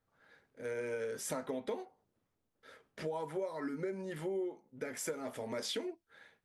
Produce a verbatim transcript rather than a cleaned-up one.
euh, cinquante ans pour avoir le même niveau d'accès à l'information